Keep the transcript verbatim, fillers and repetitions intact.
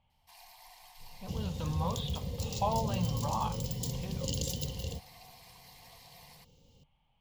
It was the most appalling rot, too.